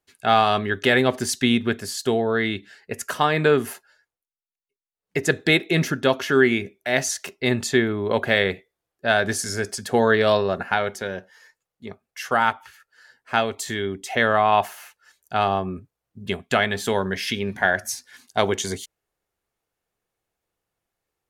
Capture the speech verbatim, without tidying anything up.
Um, you're getting up to speed with the story. It's kind of, it's a bit introductory-esque into, okay, uh, this is a tutorial on how to, you know, trap, how to tear off, um, you know, dinosaur machine parts, uh, which is a